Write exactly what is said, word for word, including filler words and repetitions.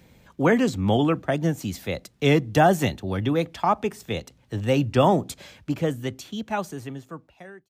Where does molar pregnancies fit? It doesn't. Where do ectopics fit? They don't, because the T P O W system is for parity.